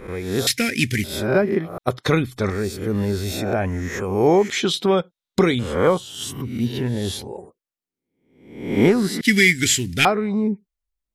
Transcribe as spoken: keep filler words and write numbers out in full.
И председатель, открыв торжественное заседание общества, произнес вступительное слово. Милостивые государыни,